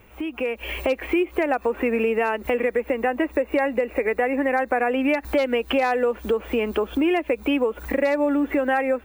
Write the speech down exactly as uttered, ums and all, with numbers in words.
Sí que existe la posibilidad. El representante especial del secretario general para Libia teme que a los doscientos mil efectivos revolucionarios